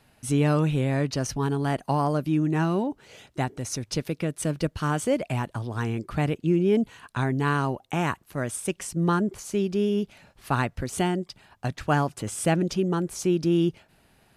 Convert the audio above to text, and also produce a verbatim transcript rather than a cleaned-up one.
Zio here. Just want to let all of you know that the certificates of deposit at Alliant Credit Union are now at, for a six-month C D, five percent, a twelve to seventeen-month C D,